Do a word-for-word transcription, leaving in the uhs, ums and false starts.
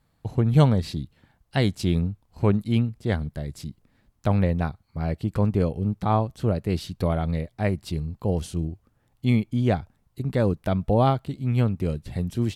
分享的是爱情、婚姻这项代志。当然啦，嘛会去讲到阮兜厝内底是大人的爱情故事，因为伊啊应该有淡薄仔去影响到现主